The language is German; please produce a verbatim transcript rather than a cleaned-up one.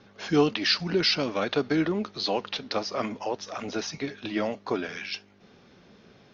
Für die schulische Weiterbildung sorgt das am Ort ansässige Lyon College.